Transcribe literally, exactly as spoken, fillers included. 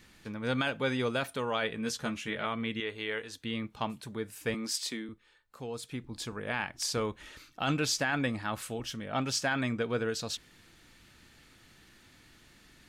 And no matter whether you're left or right in this country, our media here is being pumped with things to cause people to react. So understanding how fortunate we are, understanding that whether it's Australia,